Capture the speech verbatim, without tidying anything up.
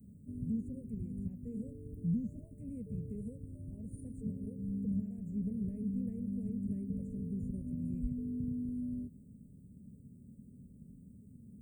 दूसरों के लिए खाते हो, दूसरों के लिए पीते हो, और सच मानो तुम्हारा जीवन निन्यानवे पॉइंट नौ परसेंट दूसरों के लिए है।